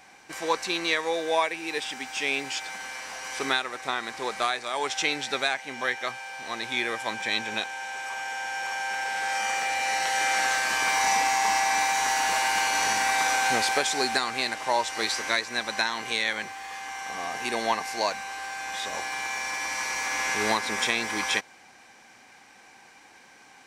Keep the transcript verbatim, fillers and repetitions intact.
fourteen year old water heater should be changed. It's a matter of time until it dies. I always change the vacuum breaker on the heater if I'm changing it. You know, especially down here in the crawl space, the guy's never down here and uh, he don't want to flood. So if we want some change, we change.